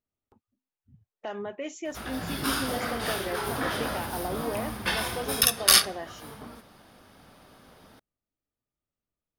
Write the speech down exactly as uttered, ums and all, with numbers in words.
Tanmateix, si els principis d'un estat de dret no s'aplica a la U E, les coses no poden quedar així.